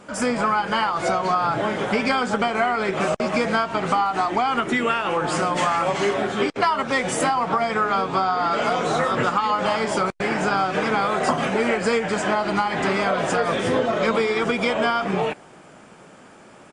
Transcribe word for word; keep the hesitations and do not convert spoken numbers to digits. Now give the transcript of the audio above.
Season right now, so uh, he goes to bed early because he's getting up at about uh, well in a few hours. So uh, he's not a big celebrator of, uh, of, of the holidays, so he's uh, you know it's New Year's Eve, just another night to him, and so he'll be he'll be getting up. And